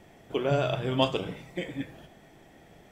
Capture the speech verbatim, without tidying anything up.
كلها اهي مطر اهي